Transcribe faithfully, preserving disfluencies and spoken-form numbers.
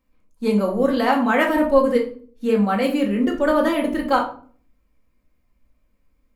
எங்க ஊர்ல மழை வரப்போகுது. என் மனைவி ரெண்டு புடவை தான் எடுத்திருக்கா.